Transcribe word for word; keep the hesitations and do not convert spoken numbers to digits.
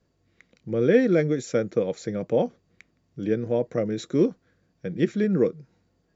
Malay Language Centre of Singapore Lianhua Primary School and Evelyn Road